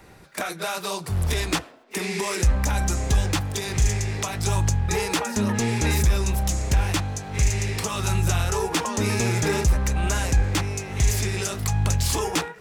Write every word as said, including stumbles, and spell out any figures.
Когда долго в теме, тем более, когда долго в теме. По жопе, не сделан в Китае, продан за рубль, не идет за канай, селедка под шубой.